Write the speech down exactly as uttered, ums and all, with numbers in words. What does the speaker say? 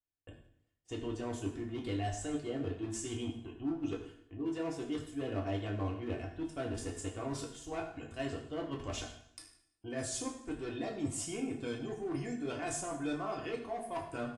Cette audience publique est la cinquième d'une série de douze. Une audience virtuelle aura également lieu à la toute fin de cette séquence, soit le treize octobre prochain. La soupe de l'amitié est un nouveau lieu de rassemblement réconfortant.